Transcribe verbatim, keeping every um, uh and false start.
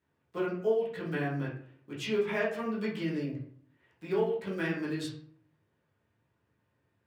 but an old commandment which you have had from the beginning. The old commandment is